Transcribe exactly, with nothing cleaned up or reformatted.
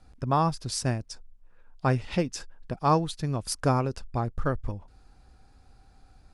The master said, "I hate the ousting of scarlet by purple."